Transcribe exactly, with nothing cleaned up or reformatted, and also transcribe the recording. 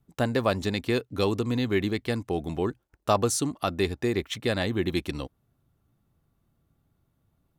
തന്റെ വഞ്ചനയ്ക്ക് ഗൗതമിനെ വെടിവയ്ക്കാൻ പോകുമ്പോൾ തബസ്സും അദ്ദേഹത്തെ രക്ഷിക്കാനായി വെടിവയ്ക്കുന്നു.